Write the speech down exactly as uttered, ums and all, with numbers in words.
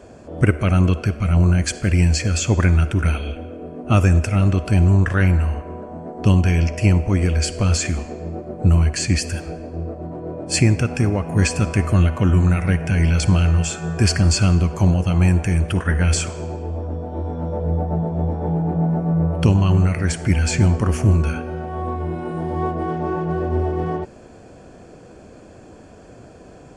preparándote para una experiencia sobrenatural, adentrándote en un reino donde el tiempo y el espacio no existen. Siéntate o acuéstate con la columna recta y las manos descansando cómodamente en tu regazo. Toma una respiración profunda.